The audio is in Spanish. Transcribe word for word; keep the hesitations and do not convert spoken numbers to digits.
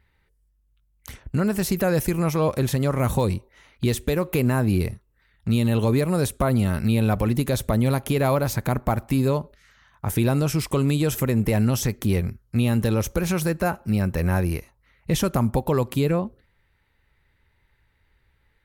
No necesita decírnoslo el señor Rajoy, y espero que nadie, ni en el gobierno de España, ni en la política española, quiera ahora sacar partido afilando sus colmillos frente a no sé quién, ni ante los presos de ETA, ni ante nadie. Eso tampoco lo quiero